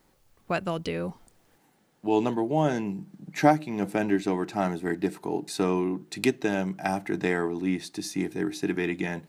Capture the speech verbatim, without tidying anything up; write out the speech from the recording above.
what they'll do? Well, number one, tracking offenders over time is very difficult. So to get them after they are released to see if they recidivate again